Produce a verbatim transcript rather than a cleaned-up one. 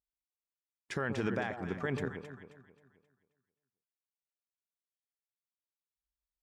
Turn to the back of the printer.